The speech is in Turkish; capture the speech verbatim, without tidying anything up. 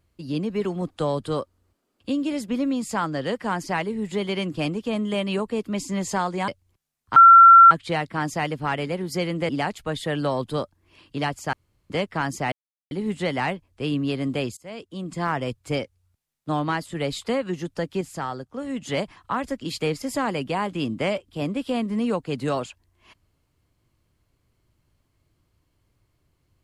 Yeni bir umut doğdu. İngiliz bilim insanları kanserli hücrelerin kendi kendilerini yok etmesini sağlayan akciğer kanserli fareler üzerinde ilaç başarılı oldu. İlaç sayesinde kanserli hücreler, deyim yerinde ise, intihar etti. Normal süreçte vücuttaki sağlıklı hücre artık işlevsiz hale geldiğinde kendi kendini yok ediyor.